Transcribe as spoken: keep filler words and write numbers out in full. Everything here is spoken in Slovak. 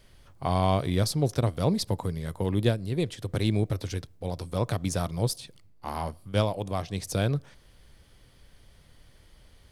A ja som bol teda veľmi spokojný. Ako ľudia, neviem, či to príjmú, pretože bola to veľká bizárnosť a veľa odvážnych scén.